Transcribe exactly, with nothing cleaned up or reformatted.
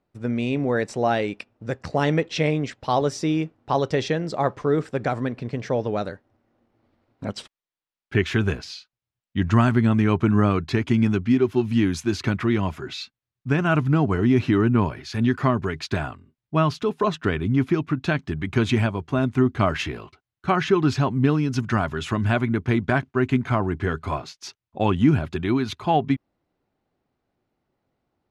the meme where it's like the climate change policy politicians are proof the government can control the weather. That's picture this. You're driving on the open road, taking in the beautiful views this country offers. Then out of nowhere, you hear a noise and your car breaks down. While still frustrating, you feel protected because you have a plan through CarShield. CarShield has helped millions of drivers from having to pay back-breaking car repair costs. All you have to do is call... Be-